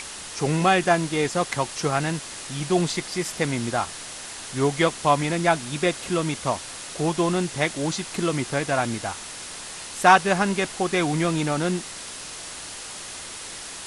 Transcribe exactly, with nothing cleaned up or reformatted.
종말 단계에서 격추하는 이동식 시스템입니다. 요격 범위는 약 이백 킬로미터, 고도는 백오십 킬로미터에 달합니다. 사드 한 개 포대 운영 인원은